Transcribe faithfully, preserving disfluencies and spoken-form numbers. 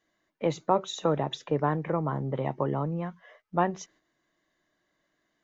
Els pocs sòrabs que van romandre a Polònia van ser